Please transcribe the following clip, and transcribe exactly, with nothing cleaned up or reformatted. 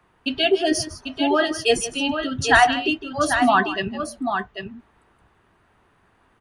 He donated his whole estate to charity post mortem.